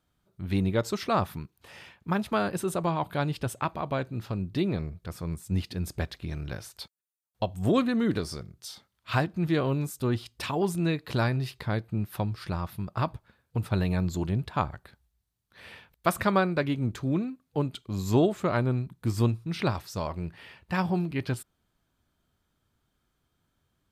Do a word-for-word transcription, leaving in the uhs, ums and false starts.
weniger zu schlafen. Manchmal ist es aber auch gar nicht das Abarbeiten von Dingen, das uns nicht ins Bett gehen lässt. Obwohl wir müde sind, halten wir uns durch tausende Kleinigkeiten vom Schlafen ab und verlängern so den Tag. Was kann man dagegen tun und so für einen gesunden Schlaf sorgen? Darum geht es